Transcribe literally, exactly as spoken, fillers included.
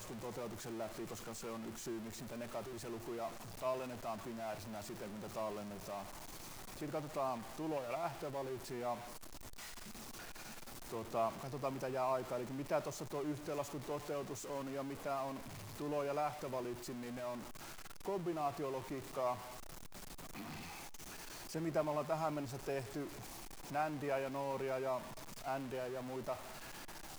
kun toteutuksen läpi, koska se on yksi syy, miksi niitä negatiivisia lukuja tallennetaan binäärisenä siten, kun niitä tallennetaan. Sitten katsotaan tulo- ja lähtövalitsia. Tuota, katsotaan mitä jää aikaa, eli mitä tuossa tuo yhteenlaskun toteutus on ja mitä on tulo- ja lähtövalitsin, niin ne on kombinaatiologiikkaa. Se mitä me ollaan tähän mennessä tehty, nändiä ja nooria ja ändiä ja muita